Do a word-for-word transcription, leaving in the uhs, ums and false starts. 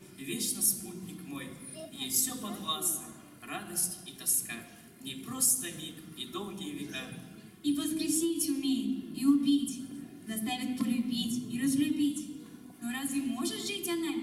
Вечно спутник мой, ей все подвластно, радость и тоска, не просто миг и долгие века. И воскресить умеет, и убить, заставит полюбить и разлюбить. Но разве может жить она